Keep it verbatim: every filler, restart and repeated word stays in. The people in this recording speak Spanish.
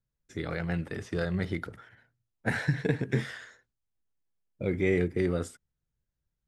Sí, obviamente, Ciudad de México. Ok, ok, vas.